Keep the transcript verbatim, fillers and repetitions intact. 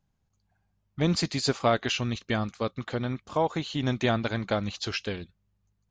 Wenn Sie diese Frage schon nicht beantworten können, brauche ich Ihnen die anderen gar nicht zu stellen.